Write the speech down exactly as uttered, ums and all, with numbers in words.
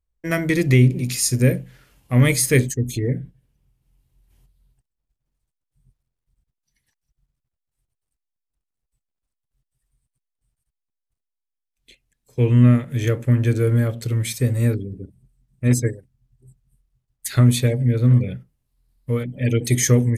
biri değil ikisi de. Ama ikisi de çok iyi. Koluna Japonca dövme yaptırmıştı ya, ne yazıyordu? Neyse, tam şey yapmıyordum da. O erotik shopmuş